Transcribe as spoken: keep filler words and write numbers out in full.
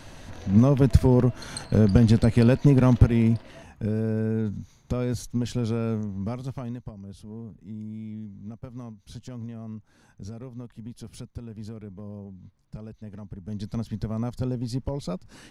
Nowy twór, będzie takie letnie Grand Prix. To jest, myślę, że bardzo fajny pomysł i na pewno przyciągnie on zarówno kibiców przed telewizory, bo ta letnia Grand Prix będzie transmitowana w telewizji Polsat,